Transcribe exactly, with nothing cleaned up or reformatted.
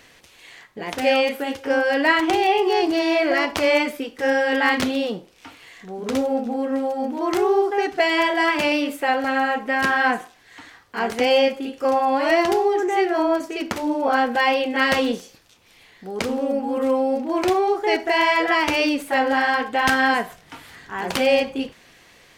Late sekolah henge, late sekolah ni. Buru, buru, buru ke pela e saladas. Azeti ko e huselo si pua vai nais. Buru, buru, buru ke pela e saladas. Azeti